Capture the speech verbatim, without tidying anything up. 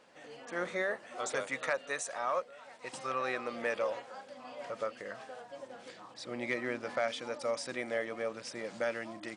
through here. Okay. So if you cut this out, it's literally in the middle of up here. So when you get rid of the fascia that's all sitting there, you'll be able to see it better and you dig